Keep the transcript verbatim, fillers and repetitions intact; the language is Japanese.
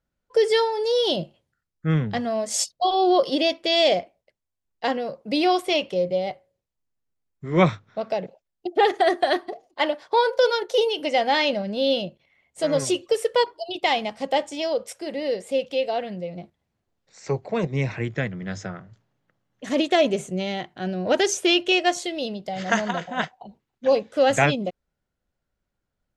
卓上に、うん。あの、脂肪を入れて、あの、美容整形で、うわ。わかる？あの、本当の筋肉じゃないのに、そのシうん。ックスパックみたいな形を作る整形があるんだよね。そこへ目張りたいの、皆さん。貼りたいですね。あの、私、整形が趣味みたいなもんだから、すごい詳しだいんだ。